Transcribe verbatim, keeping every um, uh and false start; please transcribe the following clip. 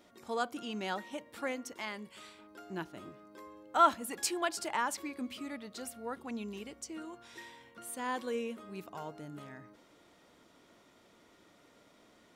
pull up the email, hit print, and nothing. Ugh, is it too much to ask for your computer to just work when you need it to? Sadly, we've all been there.